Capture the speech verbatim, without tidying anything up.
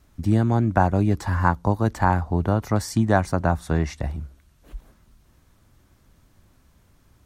دیمان برای تحقق تعهدات را سی درصد افزایش دهیم.